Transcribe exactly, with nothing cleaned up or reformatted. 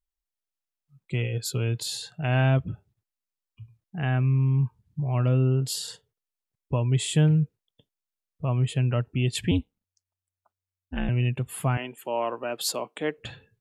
Okay, so it's app m models permission permission.php, and we need to find for WebSocket